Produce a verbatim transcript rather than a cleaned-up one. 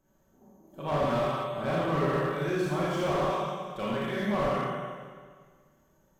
Come on now, I have a word. It is my job. Don't make it any harder.